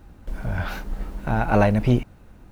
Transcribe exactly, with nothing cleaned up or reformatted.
อะไรนะพี่